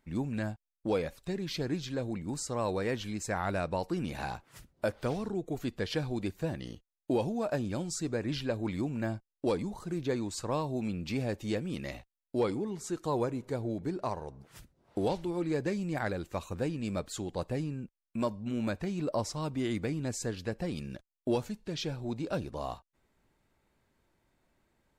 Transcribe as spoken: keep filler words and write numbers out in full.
اليمنى ويفترش رجله اليسرى ويجلس على باطنها. التورك في التشهد الثاني، وهو أن ينصب رجله اليمنى ويخرج يسراه من جهة يمينه ويلصق وركه بالأرض. وضع اليدين على الفخذين مبسوطتين مضمومتي الأصابع بين السجدتين، وفي التشهد أيضا.